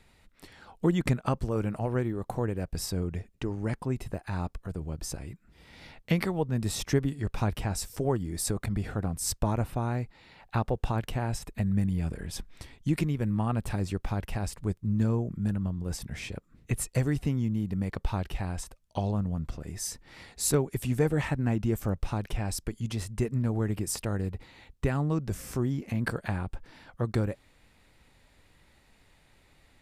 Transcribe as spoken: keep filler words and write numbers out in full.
Or you can upload an already recorded episode directly to the app or the website. Anchor will then distribute your podcast for you so it can be heard on Spotify, Apple Podcast, and many others. You can even monetize your podcast with no minimum listenership. It's everything you need to make a podcast all in one place. So if you've ever had an idea for a podcast but you just didn't know where to get started, download the free Anchor app or go to